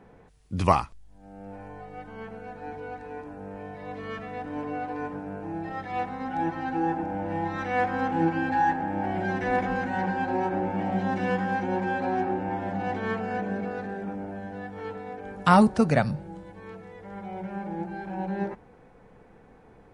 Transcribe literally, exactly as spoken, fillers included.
Два. Autogram.